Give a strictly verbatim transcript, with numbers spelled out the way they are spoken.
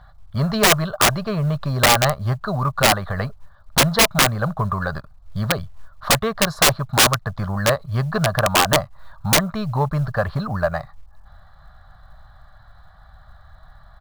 இந்தியாவில் அதிக எண்ணிக்கையிலான எஃகு உருக்கு ஆலைகளை பஞ்சாப் மாநிலம் கொண்டுள்ளது. இவை ஃபதேகர் சாஹிப் மாவட்டத்தில் உள்ள எஃகு நகரமான மண்டி கோபிந்த்கரில் உள்ளன.